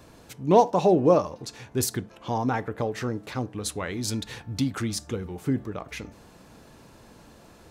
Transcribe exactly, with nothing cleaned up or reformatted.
Not the whole world. This could harm agriculture in countless ways and decrease global food production.